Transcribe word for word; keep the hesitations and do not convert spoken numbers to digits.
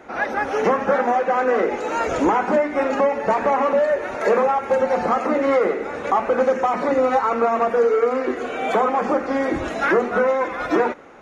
যুদ্ধের ময়দানে মাঠে কিন্তু ডাকা হবে এবং আপনাদেরকে সাথে নিয়ে আপনাদেরকে পাশে নিয়ে আমরা আমাদের এই কর্মসূচি যুদ্ধ